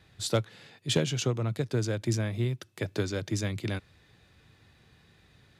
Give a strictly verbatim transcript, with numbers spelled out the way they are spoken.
és elsősorban a kétezer-tizenhét kétezer-tizenkilenc